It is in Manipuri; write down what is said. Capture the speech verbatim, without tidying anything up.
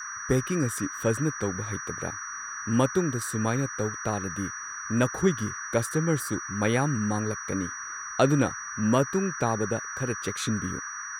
ꯄꯦꯀꯤꯡ ꯑꯁꯤ ꯐꯖꯟꯅ ꯇꯧꯕ ꯍꯩꯇꯕ꯭ꯔꯥ ꯃꯇꯨꯡꯗ ꯁꯨꯃꯥꯏꯅ ꯇꯧ ꯇꯥꯔꯗꯤ ꯅꯈꯣꯏꯒꯤ ꯀꯁꯇꯃꯔꯁꯨ ꯃꯌꯥꯝ ꯃꯥꯡꯂꯛꯀꯅꯤ ꯑꯗꯨꯅ ꯃꯇꯨꯡ ꯇꯥꯕꯗ ꯈꯔ ꯆꯦꯛꯁꯤꯟꯕꯤꯌꯨ꯫